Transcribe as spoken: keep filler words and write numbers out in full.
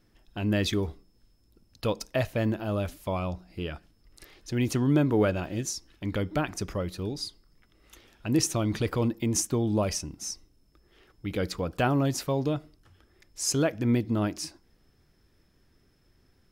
And there's your .fnlf file here. So we need to remember where that is and go back to Pro Tools. And this time click on Install License. We go to our Downloads folder, select the Midnight